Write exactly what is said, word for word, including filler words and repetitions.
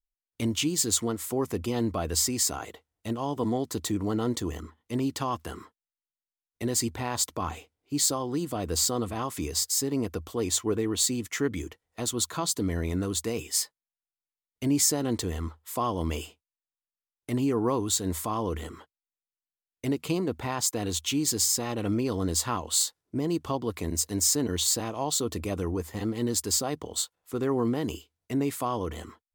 And Jesus went forth again by the seaside, and all the multitude went unto him, and he taught them. And as he passed by, he saw Levi the son of Alphaeus sitting at the place where they received tribute, as was customary in those days. And he said unto him, Follow me. And he arose and followed him. And it came to pass that as Jesus sat at a meal in his house, many publicans and sinners sat also together with him and his disciples, for there were many, and they followed him.